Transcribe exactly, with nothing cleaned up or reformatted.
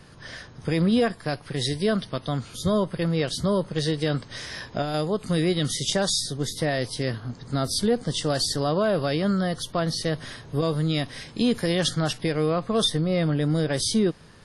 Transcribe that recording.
Премьер, как президент, потом снова премьер, снова президент. Вот мы видим сейчас, спустя эти пятнадцать лет, началась силовая, военная экспансия вовне. И, конечно, наш первый вопрос, имеем ли мы Россию